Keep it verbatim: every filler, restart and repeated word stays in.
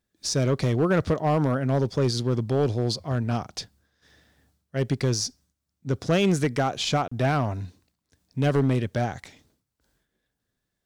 said, okay, we're going to put armor in all the places where the bullet holes are not, right? Because the planes that got shot down never made it back.